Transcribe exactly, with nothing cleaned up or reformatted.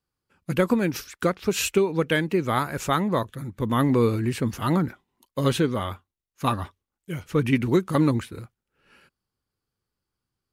Og der kunne man godt forstå, hvordan det var, at fangevogteren på mange måder, ligesom fangerne, også var fanger. Ja. Fordi du kunne ikke komme nogen steder.